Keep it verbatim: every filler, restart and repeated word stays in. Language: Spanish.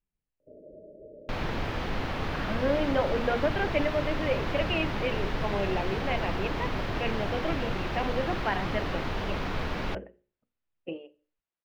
Ay, no, nosotros tenemos ese, creo que es el, como la misma herramienta, pero nosotros lo utilizamos eso para hacer tortillas. O sea, eh,